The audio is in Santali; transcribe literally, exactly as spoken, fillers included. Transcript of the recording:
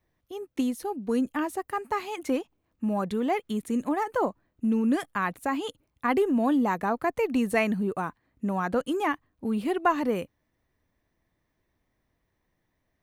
ᱤᱧ ᱛᱤᱥᱦᱚᱸ ᱵᱟᱹᱧ ᱟᱸᱥ ᱟᱠᱟᱱ ᱛᱟᱦᱮᱸᱜ ᱡᱮ ᱢᱚᱰᱩᱞᱟᱨ ᱤᱥᱤᱱ ᱚᱲᱟᱜ ᱫᱚ ᱱᱩᱱᱟᱹᱜ ᱟᱸᱴ ᱥᱟᱹᱦᱤᱡ ᱟᱹᱰᱤ ᱢᱚᱱ ᱞᱟᱜᱟᱣ ᱠᱟᱛᱮ ᱰᱤᱡᱟᱭᱤᱱ ᱦᱩᱭᱩᱜᱼᱟ ᱾ ᱱᱚᱶᱟ ᱫᱚ ᱤᱧᱟᱹᱜ ᱩᱭᱦᱟᱹᱨ ᱵᱟᱦᱨᱮ !